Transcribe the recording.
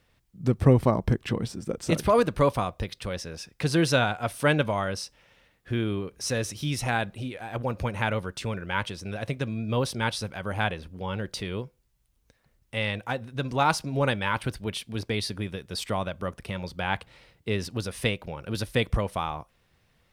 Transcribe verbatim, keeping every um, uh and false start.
the profile pic choices. That suck. It's probably the profile pic choices, because there's a, a friend of ours who says he's had, he at one point had over two hundred matches. And I think the most matches I've ever had is one or two. And I, the last one I matched with, which was basically the, the straw that broke the camel's back, is was a fake one. It was a fake profile.